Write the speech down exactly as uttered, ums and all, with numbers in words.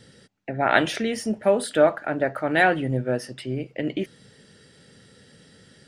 Er war anschließend Postdoc an der Cornell University in Ethiopien.